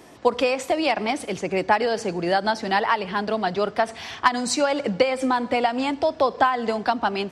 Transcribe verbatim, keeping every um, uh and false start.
Porque este viernes el secretario de Seguridad Nacional, Alejandro Mayorkas, anunció el desmantelamiento total de un campamento